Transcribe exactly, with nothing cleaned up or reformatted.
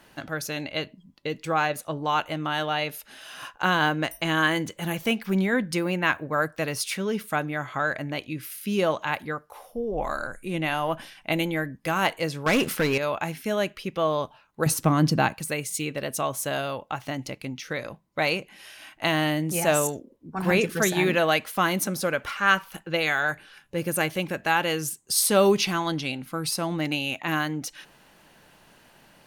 person. It it drives a lot in my life. Um, and and I think when you're doing that work that is truly from your heart and that you feel at your core, you know, and in your gut is right for you, I feel like people respond to that because they see that it's also authentic and true, right? And yes, so one hundred percent. Great for you to like find some sort of path there, because I think that that is so challenging for so many. And